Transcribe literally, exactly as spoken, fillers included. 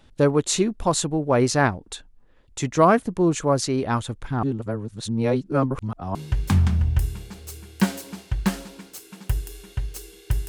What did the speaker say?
There were two possible ways out: to drive the bourgeoisie out of power.